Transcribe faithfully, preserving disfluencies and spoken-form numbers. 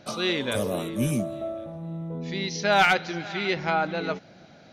أصيلة في ساعة فيها للف